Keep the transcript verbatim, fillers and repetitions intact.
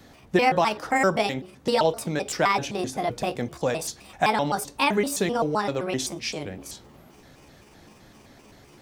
thereby curbing the ultimate tragedies that have taken place at almost every single one of the recent shootings.